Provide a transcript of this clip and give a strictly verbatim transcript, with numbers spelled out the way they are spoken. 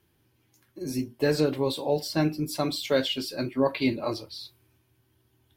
The desert was all sand in some stretches and rocky in others.